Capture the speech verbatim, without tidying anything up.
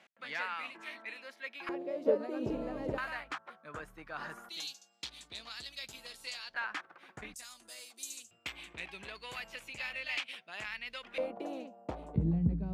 मेरे दोस्त लगी मैं बस्ती का हस्ती, मैं मालूम का किधर से आता बेबी, मैं तुम लोगों को अच्छा सिखा रहे भाई, आने दो बेटी।